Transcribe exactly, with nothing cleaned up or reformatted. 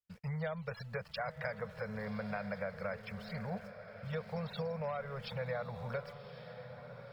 እኛም በስደት ጫካ ገብተን ነው የምናነጋግራችሁ ሲሉ የኮንሶ ነዋሪዎች ነን ያሉ ሁለት